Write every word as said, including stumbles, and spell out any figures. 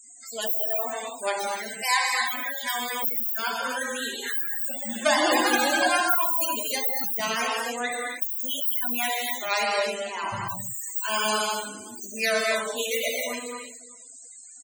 cholesterol, watching your fat count, not for me. But if you want something to just die for it, please come in and try right now. Um, we are located at